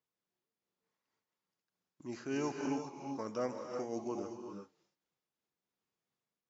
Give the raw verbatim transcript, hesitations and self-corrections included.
Михаил Круг, мадам какого года?